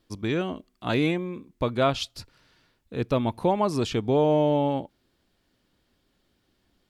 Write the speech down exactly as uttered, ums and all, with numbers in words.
תסביר, האם פגשת את המקום הזה שבו